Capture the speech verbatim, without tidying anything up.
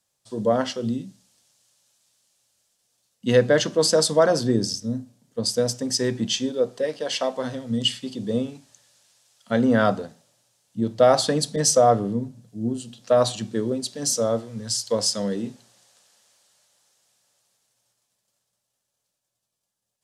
por baixo ali. E repete o processo várias vezes, né? O processo tem que ser repetido até que a chapa realmente fique bem alinhada. E o taço é indispensável, viu? O uso do taço de I P U é indispensável nessa situação aí.